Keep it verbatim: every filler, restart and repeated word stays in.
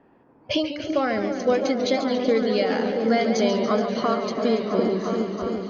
Pink Farm floated gently through the air, landing on parked vehicles.